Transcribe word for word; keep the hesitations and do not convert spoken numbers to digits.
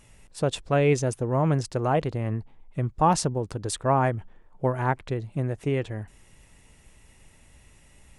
Such plays as the Romans delighted in, impossible to describe, were acted in the theatre.